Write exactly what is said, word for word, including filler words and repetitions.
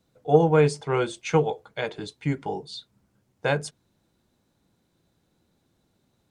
Always throws chalk at his pupils. That's